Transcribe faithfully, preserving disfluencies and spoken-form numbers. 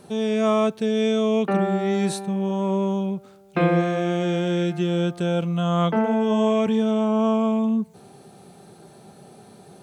Beate o Cristo, Re di eterna gloria.